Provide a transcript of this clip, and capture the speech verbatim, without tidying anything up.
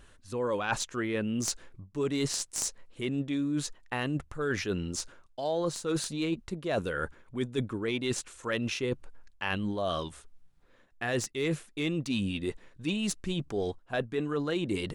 Zoroastrians, Buddhists, Hindus, and Persians all associate together with the greatest friendship and love. As if, indeed, these people had been related